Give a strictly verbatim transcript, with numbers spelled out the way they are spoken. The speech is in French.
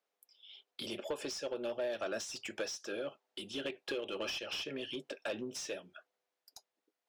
Il est professeur honoraire à l'Institut Pasteur et directeur de recherche émérite à l'Inserm.